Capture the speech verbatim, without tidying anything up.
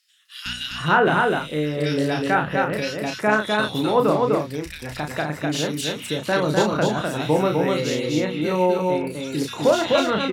הלאה, ללהקה אחרת, להקה שאנחנו מאוד אוהבים, להקת קטקליזם, שיצא עם אלבום חדש, האלבום הזה יש לו לכל אחד